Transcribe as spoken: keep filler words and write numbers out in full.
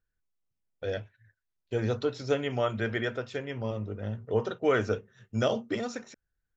É. Eu já estou te desanimando, deveria estar te animando, né? Outra coisa, não pensa que